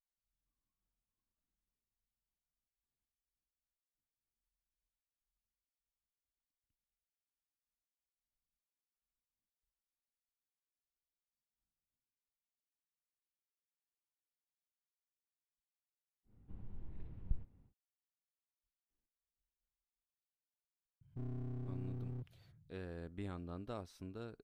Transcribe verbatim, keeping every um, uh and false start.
Anladım. Eee, bir yandan da aslında